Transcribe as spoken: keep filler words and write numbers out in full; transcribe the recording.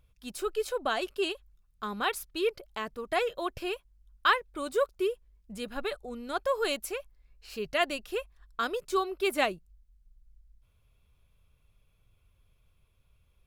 কিছু কিছু বাইকে আমার স্পিড এতটাই ওঠে আর প্রযুক্তি যেভাবে উন্নত হয়েছে সেটা দেখে আমি চমকে যাই।